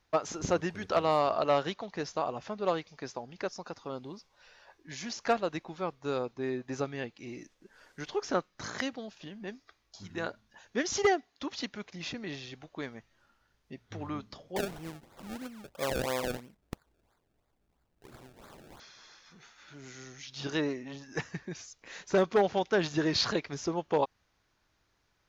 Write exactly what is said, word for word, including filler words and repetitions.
Bah, ça, ça débute à la, à la Reconquista, à la fin de la Reconquista en mille quatre cent quatre-vingt-douze, jusqu'à la découverte de, de, des Amériques. Et je trouve que c'est un très bon film, même qu'il est un, même s'il est un tout petit peu cliché, mais j'ai beaucoup aimé. Et pour le troisième film, euh, je, je dirais, c'est un peu enfantin, je dirais Shrek, mais seulement pas.